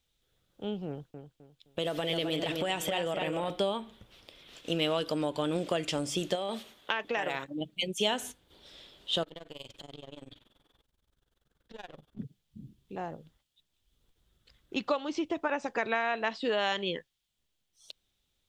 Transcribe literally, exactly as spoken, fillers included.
Ujú, ujú, ujú. Pero Pero ponele, ponele, mientras pueda mientras hacer pueda algo hacer algo. remoto y me voy como con un colchoncito Ah, claro, para emergencias, yo creo que estaría bien. claro, claro. ¿Y cómo hiciste para sacar la, la ciudadanía?